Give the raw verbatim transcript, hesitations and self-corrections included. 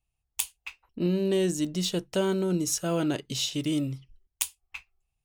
Nne zidisha tano ni sawa na ishirini.